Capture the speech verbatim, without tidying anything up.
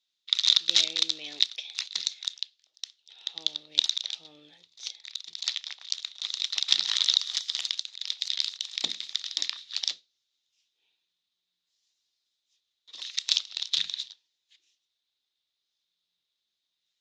Dairy milk. Horrid walnut.